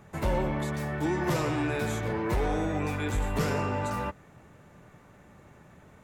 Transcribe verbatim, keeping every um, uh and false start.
Folks who run this are oldest friends.